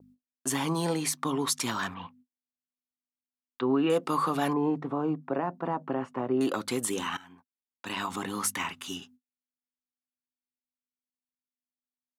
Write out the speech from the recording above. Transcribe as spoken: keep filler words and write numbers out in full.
zhnili spolu s telami. Tu je pochovaný tvoj pra, pra, pra starý otec Ján, prehovoril Starký.